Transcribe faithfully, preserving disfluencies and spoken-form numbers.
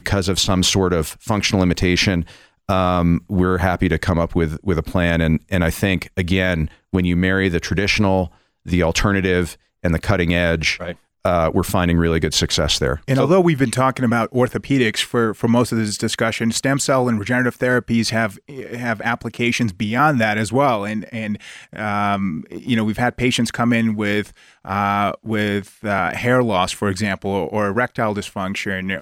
because of some sort of functional limitation, um, we're happy to come up with with a plan. And and I think, again, when you marry the traditional, the alternative, and the cutting edge, right. Uh, we're finding really good success there. And so, although we've been talking about orthopedics for, for most of this discussion, stem cell and regenerative therapies have have applications beyond that as well. And and um, you know, we've had patients come in with uh, with uh, hair loss, for example, or, or erectile dysfunction,